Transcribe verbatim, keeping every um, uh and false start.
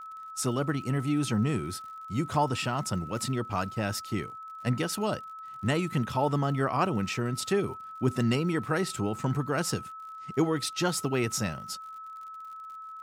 Celebrity interviews or news, you call the shots on what's in your podcast queue. And guess what? Now you can call them on your auto insurance too, with the Name Your Price tool from Progressive. It works just the way it sounds.